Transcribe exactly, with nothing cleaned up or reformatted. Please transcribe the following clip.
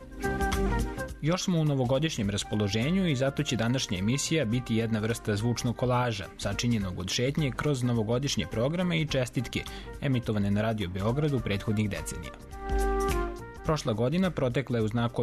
Još smo u novogodišnjem raspoloženju i zato će današnja emisija biti jedna vrsta zvučnog kolaža, sačinjenog od šetnje kroz novogodišnje programe i čestitke, emitovane na Radio Beogradu prethodnih decenija. Prošla godina protekla je u znaku